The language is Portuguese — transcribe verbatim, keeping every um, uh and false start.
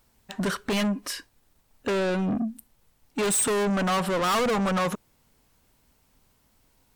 de repente um, eu sou uma nova Laura, uma nova